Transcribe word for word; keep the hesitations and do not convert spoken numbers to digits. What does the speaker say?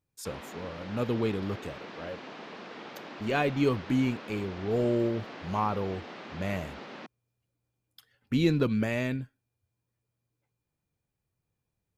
self, or another way to look at it, right? The idea of being a role model man. Being the man